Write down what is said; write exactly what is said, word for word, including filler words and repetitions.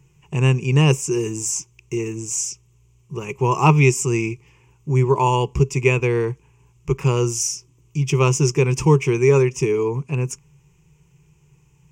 And then Ines is is like, well, obviously we were all put together because each of us is going to torture the other two, and it's